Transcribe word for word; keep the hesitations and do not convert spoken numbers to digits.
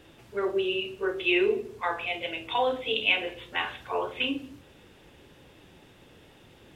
where we review our pandemic policy and its mask policy.